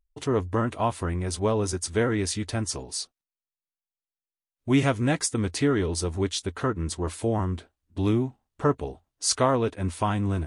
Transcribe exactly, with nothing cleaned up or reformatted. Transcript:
altar of burnt offering as well as its various utensils. We have next the materials of which the curtains were formed: blue, purple, scarlet and fine linen.